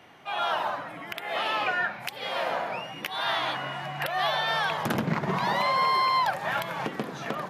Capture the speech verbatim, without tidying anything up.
Four, three, two, one, go!